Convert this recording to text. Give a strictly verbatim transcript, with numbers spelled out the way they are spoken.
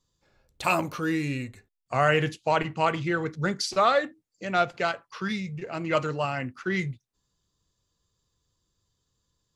Tom Krieg. All right, it's Body Potty here with Rinkside, and I've got Krieg on the other line. Krieg.